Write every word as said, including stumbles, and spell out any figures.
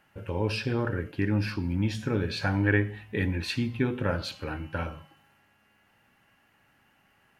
El feto óseo requiere un suministro de sangre en el sitio trasplantado.